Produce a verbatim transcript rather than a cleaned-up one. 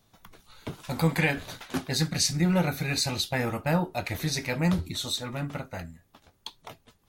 En concret, és imprescindible referir-se a l'espai europeu a què físicament i socialment pertany.